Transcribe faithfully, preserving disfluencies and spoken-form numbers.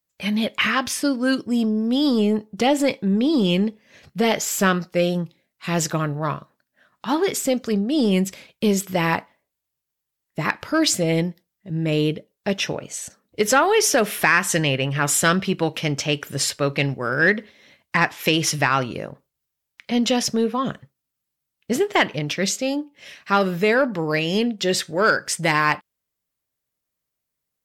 And it absolutely mean doesn't mean that something has gone wrong. All it simply means is that that person made a choice. It's always so fascinating how some people can take the spoken word at face value and just move on. Isn't that interesting? How their brain just works that